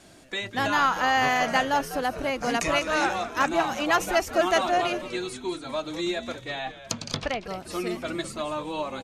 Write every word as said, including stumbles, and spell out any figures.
No, no, eh, Dall'Osso, la prego, la prego. Abbiamo i nostri ascoltatori. No, no, no, chiedo scusa, vado via perché prego, sono sì. in permesso da lavoro.